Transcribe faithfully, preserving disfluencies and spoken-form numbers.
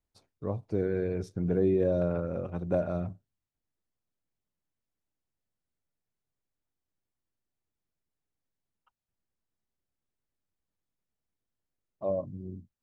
رحت اسكندرية، غردقة. اه